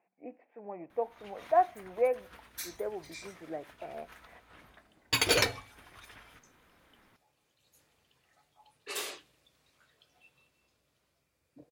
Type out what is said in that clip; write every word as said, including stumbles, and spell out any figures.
eat too much, you talk too much. That is where the devil begins to like, eh.